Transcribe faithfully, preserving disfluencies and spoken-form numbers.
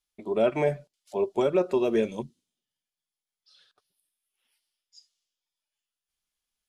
Figurarme. Por Puebla todavía no.